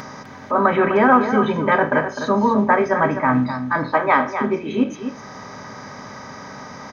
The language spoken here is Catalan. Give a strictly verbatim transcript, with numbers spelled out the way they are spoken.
La majoria dels seus intèrprets són voluntaris americans, ensenyats i dirigits